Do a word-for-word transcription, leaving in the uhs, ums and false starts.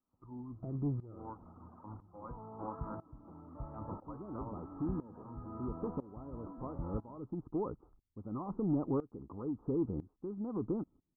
Who's and deserve. From voice sports and the presented by T-Mobile, the official wireless partner of Odyssey Sports. With an awesome network and great savings, there's never been.